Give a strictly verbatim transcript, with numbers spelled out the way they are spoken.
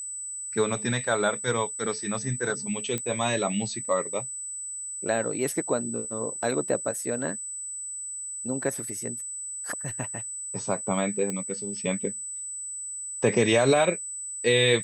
que uno tiene que hablar, pero, pero sí nos interesó mucho el tema de la música, ¿verdad? Claro, y es que cuando algo te apasiona, nunca es suficiente. Exactamente, no que es suficiente. Te quería hablar, eh,